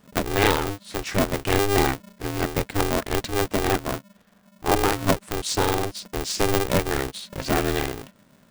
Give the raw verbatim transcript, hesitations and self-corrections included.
But now, since you're again there, and have become more intimate than ever, all my hopeful silence and seeming ignorance is at an end.